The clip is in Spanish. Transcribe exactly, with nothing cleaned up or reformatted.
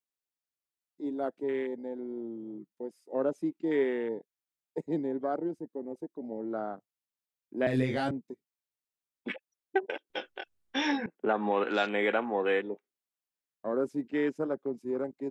y la que en el, pues ahora sí que en el barrio se conoce como la, la elegante. La, mo- la negra modelo. Ahora sí que esa la consideran que